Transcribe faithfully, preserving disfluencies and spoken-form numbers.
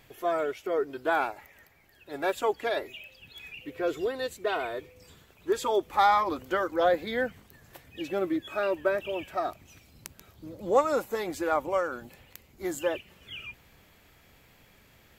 the fire is starting to die. And that's okay, because when it's died, this old pile of dirt right here is going to be piled back on top. One of the things that I've learned is that